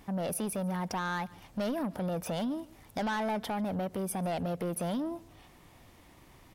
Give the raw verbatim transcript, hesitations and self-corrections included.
အမေအစီအစဉ်များတိုင်းမဲရုံဖွင့်လှစ်ခြင်းမြန်မာလက်ထရောနစ်မဲပေးစံနဲ့မဲပေးခြင်း